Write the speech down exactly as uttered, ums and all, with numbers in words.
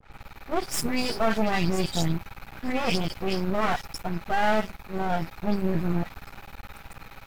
This reorganization created a lot of bad blood in the movement.